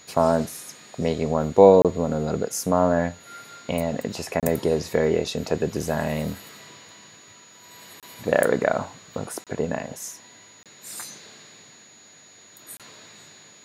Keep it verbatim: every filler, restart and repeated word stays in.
fonts, making one bold, one a little bit smaller, and it just kind of gives variation to the design. There we go. Looks pretty nice.